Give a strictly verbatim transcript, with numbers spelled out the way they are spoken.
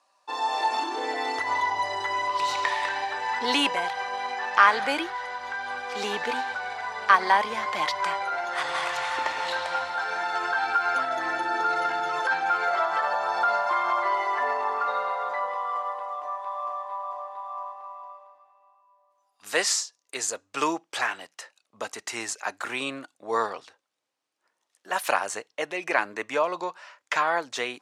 Liber, alberi, libri, all'aria aperta, all'aria aperta. This is a blue planet, but it is a green world. La frase è del grande biologo Carl J.